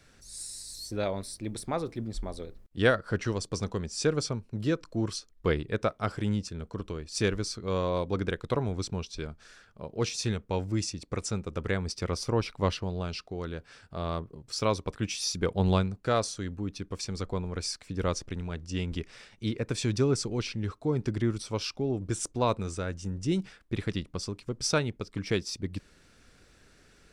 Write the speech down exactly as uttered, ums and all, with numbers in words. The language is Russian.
всегда он либо смазывает, либо не смазывает. Я хочу вас познакомить с сервисом GetCoursePay. Это охренительно крутой сервис, благодаря которому вы сможете очень сильно повысить процент одобряемости рассрочек в вашей онлайн-школе, сразу подключите себе онлайн-кассу и будете по всем законам Российской Федерации принимать деньги. И это все делается очень легко, интегрируется в вашу школу бесплатно за один день. Переходите по ссылке в описании, подключайте себе GetCoursePay.